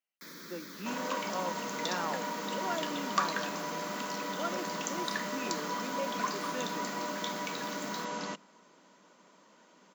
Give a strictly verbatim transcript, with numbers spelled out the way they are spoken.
The year of now. What do I mean by that? What if this year we make a decision